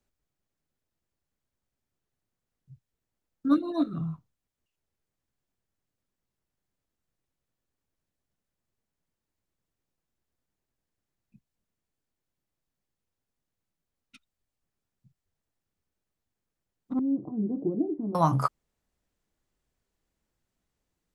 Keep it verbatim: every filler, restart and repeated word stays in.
哦，嗯，哦，你在国内上的网课。